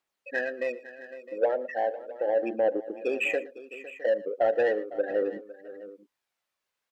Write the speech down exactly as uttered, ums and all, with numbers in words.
And one has body modification and the other is wearing